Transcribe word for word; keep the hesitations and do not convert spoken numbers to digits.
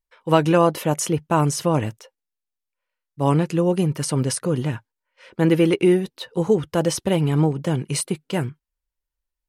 och var glad för att slippa ansvaret. Barnet låg inte som det skulle, men det ville ut och hotade spränga modern i stycken.